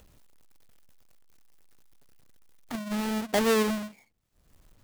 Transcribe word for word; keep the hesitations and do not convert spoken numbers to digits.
Ừm, tại vì